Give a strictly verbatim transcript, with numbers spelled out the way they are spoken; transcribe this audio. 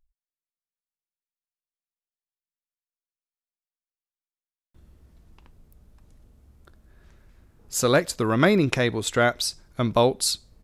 Select the remaining cable straps and bolts